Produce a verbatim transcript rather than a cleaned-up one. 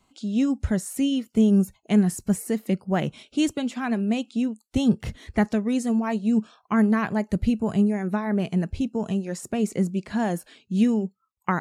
you perceive things in a specific way. He's been trying to make you think that the reason why you are not like the people in your environment and the people in your space is because you are